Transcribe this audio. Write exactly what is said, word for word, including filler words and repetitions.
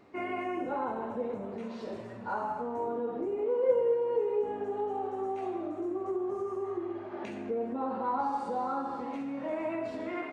My heart's on beating.